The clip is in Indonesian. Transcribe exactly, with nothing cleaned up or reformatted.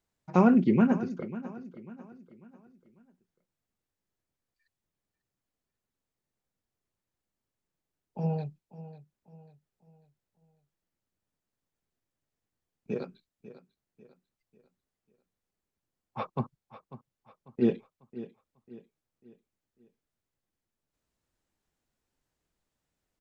Tawan gimana tuh, Kak? Oh, iya. Iya.